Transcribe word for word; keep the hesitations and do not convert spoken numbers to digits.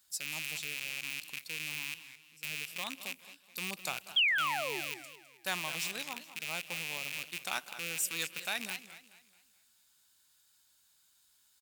Це надважливий елемент культурного взагалі фронту. Тому так, тема важлива, давай поговоримо. І так, своє питання.